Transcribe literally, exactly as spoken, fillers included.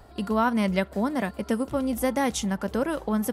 И главное для Конора – это выполнить задачу, на которую он